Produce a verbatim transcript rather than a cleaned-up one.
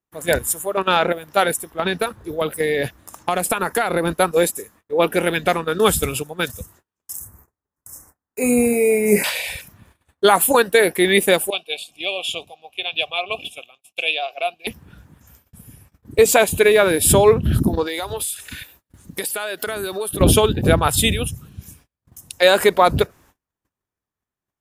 espacial. Se fueron a reventar este planeta, igual que ahora están acá reventando este, igual que reventaron el nuestro en su momento. Y la fuente, que dice fuentes, Dios o como quieran llamarlo, es la estrella grande, esa estrella de sol, como digamos, que está detrás de vuestro sol, se llama Sirius, es la que patro